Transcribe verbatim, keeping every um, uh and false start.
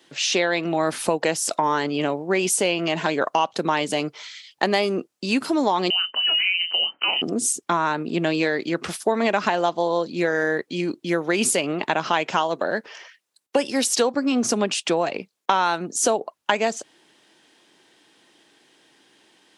sharing more focus on, you know, racing and how you're optimizing. And then you come along and um, you know, you're you're performing at a high level, you're you you're racing at a high caliber, but you're still bringing so much joy. Um, so I guess